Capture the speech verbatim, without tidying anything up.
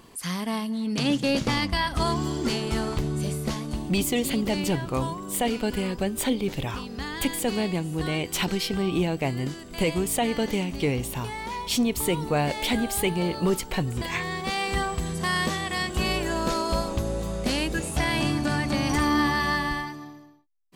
사랑이 내게 다가오네요. 미술 상담 전공 사이버대학원 설립으로 특성화 명문의 자부심을 이어가는 대구 사이버대학교에서 신입생과 편입생을 모집합니다. 사랑해요, 대구 사이버대학.